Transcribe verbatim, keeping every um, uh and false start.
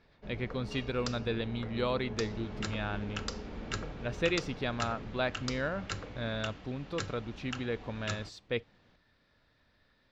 e che considero una delle migliori degli ultimi anni. La serie si chiama Black Mirror, eh, appunto, traducibile come specchio.